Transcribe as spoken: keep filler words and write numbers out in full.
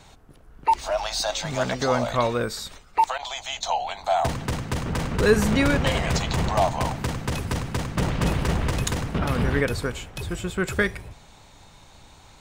Friendly sentry I'm gonna go and call this. Friendly V TOL inbound. Let's do it. Enemy taking Bravo. Oh, there we gotta switch. Switch, switch, switch, quick.